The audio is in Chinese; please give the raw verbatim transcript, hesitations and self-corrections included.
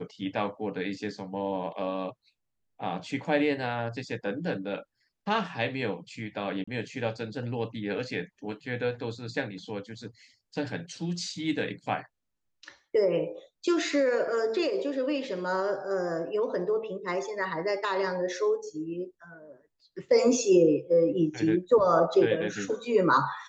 有提到过的一些什么呃啊区块链啊这些等等的，它还没有去到，也没有去到真正落地的，而且我觉得都是像你说，就是在很初期的一块。对，就是呃，这也就是为什么呃，有很多平台现在还在大量的收集呃分析呃以及做这个数据嘛。